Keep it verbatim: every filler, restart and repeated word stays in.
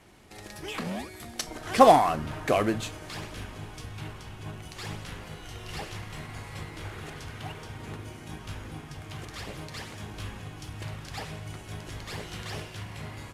Come on, garbage.